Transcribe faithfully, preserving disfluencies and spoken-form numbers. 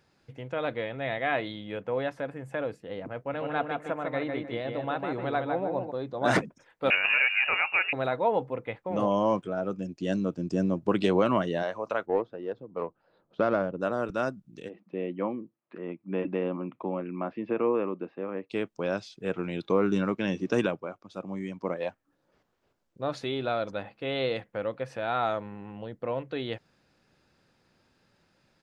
distinto a la que venden acá. Y yo te voy a ser sincero, si ella me ponen una pizza margarita y tiene tomate, yo me la como con todo y tomate. Pero no me la como porque es como... No, claro, te entiendo, te entiendo. Porque bueno, allá es otra cosa y eso, pero, o sea, la verdad, la verdad, este, John, eh, de, de, con el más sincero de los deseos es que puedas eh, reunir todo el dinero que necesitas y la puedas pasar muy bien por allá. No, sí, la verdad es que espero que sea muy pronto y